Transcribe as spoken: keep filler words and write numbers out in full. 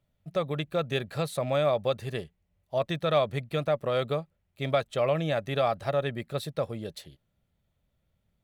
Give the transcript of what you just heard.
ସିଦ୍ଧାନ୍ତଗୁଡ଼ିକ ଦୀର୍ଘ ସମୟ ଅବଧିରେ ଅତୀତର ଅଭିଜ୍ଞତା ପ୍ରୟୋଗ କିମ୍ବା ଚଳଣି ଆଦିର ଆଧାରରେ ବିକଶିତ ହୋଇଅଛି ।